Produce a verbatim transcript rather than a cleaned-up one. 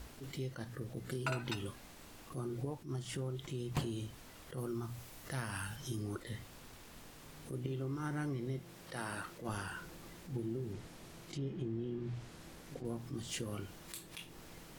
Dia katu kopi udi lo. Kon wok masion tie ki tol makta ingote. Udi lo marang ini ta kwa bulu tie ini wok masion.